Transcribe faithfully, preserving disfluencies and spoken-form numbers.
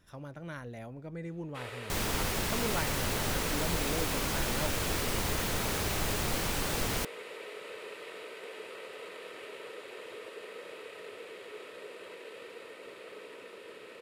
เขามาตั้งนานแล้วมันก็ไม่ได้วุ่นวายขนาดนั้นถ้าวุ่นวายขนาดนั้นแล้วมันเลิกกันไปแล้ว